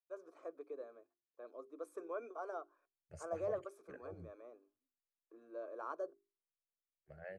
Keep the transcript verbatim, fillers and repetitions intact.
ناس بتحب كده يا مان. فاهم قصدي؟ بس المهم انا بس انا جاي لك بحوار بس في كتير المهم قوي. يا مان. ال- العدد. معاك.